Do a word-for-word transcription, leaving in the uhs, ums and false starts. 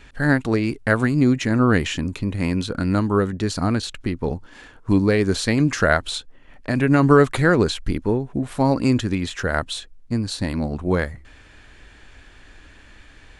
Apparently, every new generation contains a number of dishonest people who lay the same traps and a number of careless people who fall into these traps in the same old way.